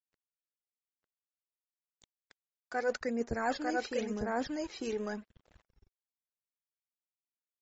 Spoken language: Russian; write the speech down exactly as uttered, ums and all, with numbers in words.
Короткометражные, короткометражные фильмы. фильмы.